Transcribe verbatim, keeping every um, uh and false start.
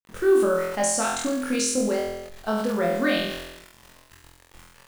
Prover has sought to increase the width of the red ring.